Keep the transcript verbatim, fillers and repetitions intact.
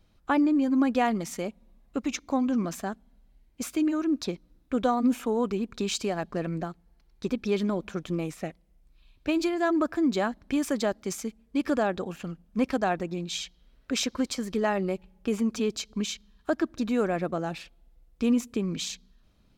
Annem yanıma gelmese, öpücük kondurmasa, istemiyorum ki, dudağının soğuğu deyip geçti yanaklarımdan. Gidip yerine oturdu neyse. Pencereden bakınca Piyasa Caddesi ne kadar da uzun, ne kadar da geniş. Işıklı çizgilerle gezintiye çıkmış, akıp gidiyor arabalar. Deniz dinmiş.